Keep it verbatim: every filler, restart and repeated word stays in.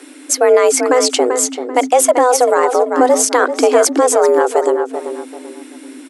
These were nice questions, but Isabel's arrival put a stop to his puzzling over them.